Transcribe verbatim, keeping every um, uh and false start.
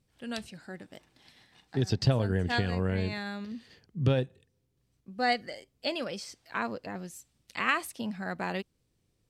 Don't know if you heard of it. It's uh, a Telegram, it's Telegram channel, right? But, but anyways, I, w- I was asking her about it.